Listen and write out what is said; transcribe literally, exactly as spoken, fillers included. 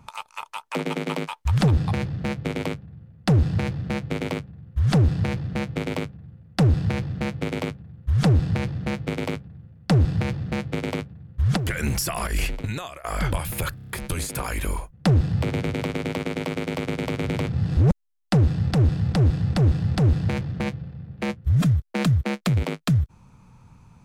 Kenzai Nara Perfecto Stylo.